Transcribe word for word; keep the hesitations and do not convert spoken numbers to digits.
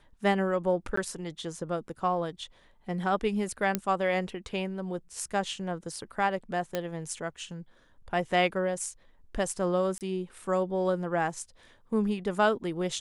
venerable personages about the college, and helping his grandfather entertain them with discussion of the Socratic method of instruction, Pythagoras, Pestalozzi, Froebel, and the rest, whom he devoutly wished